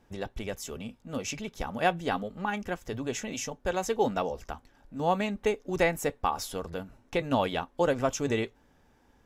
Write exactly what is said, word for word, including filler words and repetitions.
delle applicazioni, noi ci clicchiamo e avviamo Minecraft Education Edition per la seconda volta. Nuovamente utenza e password. Che noia, ora vi faccio vedere